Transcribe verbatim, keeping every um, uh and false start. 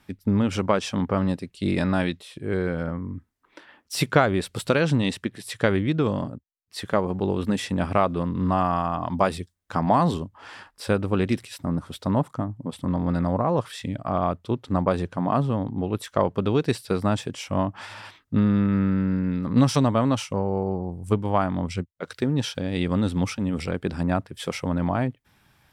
Ми вже бачимо певні такі навіть е, цікаві спостереження і цікаві відео. Цікаве було знищення граду на базі КАМАЗу. Це доволі рідкісна в них установка. В основному вони на Уралах всі. А тут на базі КАМАЗу було цікаво подивитись. Це значить, що ну, що, напевно, що вибиваємо вже активніше, і вони змушені вже підганяти все, що вони мають.